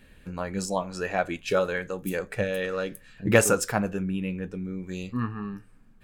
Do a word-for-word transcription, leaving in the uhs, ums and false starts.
And, like, as long as they have each other, they'll be okay. Like, I guess that's kind of the meaning of the movie. Mm-hmm.